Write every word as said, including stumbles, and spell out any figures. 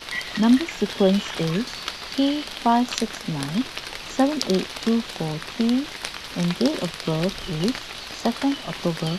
Number sequence is T five six nine seven eight two four three and date of birth is second October